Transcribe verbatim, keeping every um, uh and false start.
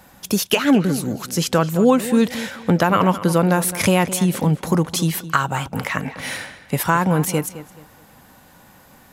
richtig gern besucht, sich dort wohlfühlt und dann auch noch besonders kreativ und produktiv arbeiten kann. Wir fragen uns jetzt,